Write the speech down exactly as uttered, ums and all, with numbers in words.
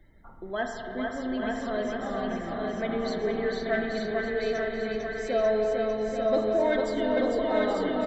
less frequently because um, my new school year is starting in Monday, so so look forward to